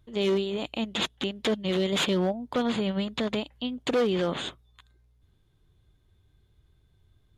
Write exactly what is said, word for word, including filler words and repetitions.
divide en distintos niveles según conocimientos de instruidos.